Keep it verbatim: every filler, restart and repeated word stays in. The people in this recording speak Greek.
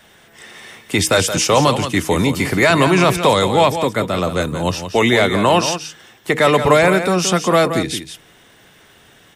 Και η στάση του σώματος και η φωνή και η χρειά, νομίζω αυτό. Εγώ αυτό καταλαβαίνω ως πολύ αγνός και καλοπροαίρετος ακροατής.